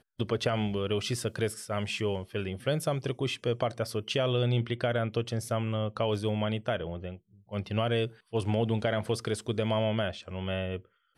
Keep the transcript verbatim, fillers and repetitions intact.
după ce am reușit să cresc, să am și eu un fel de influență, am trecut și pe partea socială în implicarea în tot ce înseamnă cauze umanitare, unde în continuare a fost modul în care am fost crescut de mama mea, și anume